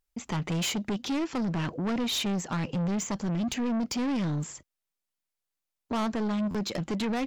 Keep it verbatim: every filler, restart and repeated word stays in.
is that they should be careful about what issues are in their supplementary materials. While the language of the director